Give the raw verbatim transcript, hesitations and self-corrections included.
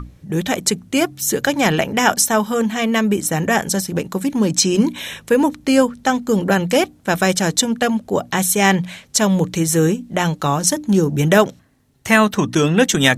đối thoại trực tiếp giữa các nhà lãnh đạo sau hơn hai năm bị gián đoạn do dịch bệnh covid mười chín với mục tiêu tăng cường đoàn kết và vai trò trung tâm của a sê an trong một thế giới đang có rất nhiều biến động. Theo Thủ tướng nước chủ nhà